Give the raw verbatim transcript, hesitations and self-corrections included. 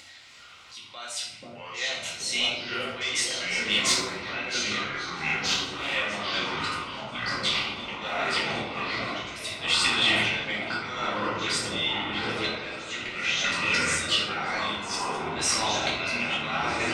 que passe por perto, assim, foi extremamente completamente. É uma época muito de comunidade, no estilo de americano, gostei de ver